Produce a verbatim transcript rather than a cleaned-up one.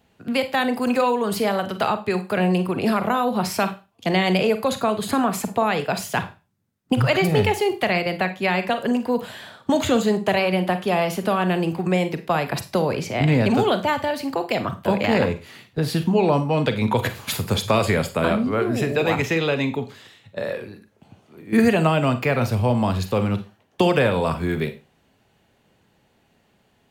viettää niin kuin joulun siellä tota appiukkonen niin kuin ihan rauhassa ja näin. Ei ole koskaan oltu samassa paikassa. Niin kuin edes mikä synttäreiden takia, eikä niin kuin muksun synttäreiden takia, ja se on aina niin kuin menty paikasta toiseen. Niin, niin mulla on tää täysin kokematta okay. vielä. Okei. Siis mulla on montakin kokemusta tästä asiasta. Ja sitten jotenkin silleen niin kuin, yhden ainoan kerran se homma on siis toiminut todella hyvin.